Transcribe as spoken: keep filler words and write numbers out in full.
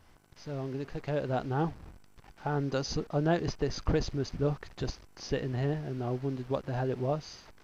So I'm going to click out of that now. And I noticed this Christmas look just sitting here, and I wondered what the hell it was.